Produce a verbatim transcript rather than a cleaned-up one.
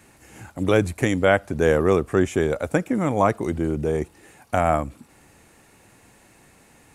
I'm glad you came back today. I really appreciate it. I think you're going to like what we do today. Um,